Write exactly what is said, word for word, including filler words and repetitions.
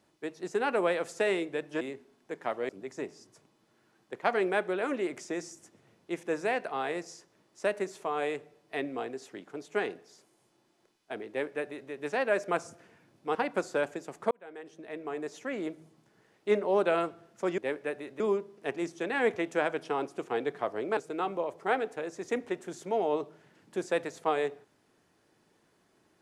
which is another way of saying that the covering doesn't exist. The covering map will only exist if the zi's satisfy n minus three constraints. I mean, the, the, the zi's must must hypersurface of codimension n minus three in order for you, the, the, the, at least generically, to have a chance to find a covering map. The number of parameters is simply too small to satisfy